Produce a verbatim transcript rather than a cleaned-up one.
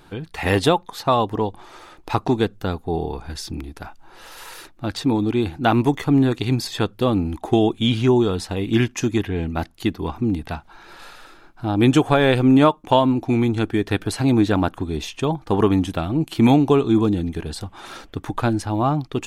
대적 사업으로 바꾸겠다고 했습니다. 마침 오늘이 남북협력에 힘쓰셨던 고 이희호 여사의 일주기를 맞기도 합니다. 아, 민족화해협력 범국민협의회 대표 상임의장 맡고 계시죠. 더불어민주당 김홍걸 의원 연결해서 또 북한 상황 또